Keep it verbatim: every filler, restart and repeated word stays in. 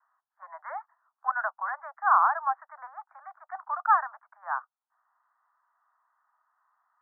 என்னது, உன்னோட குழந்தைக்கு ஆறு மாசத்திலேயே சில்லி சிக்கன் கொடுக்க ஆரம்பிச்சிட்டியா?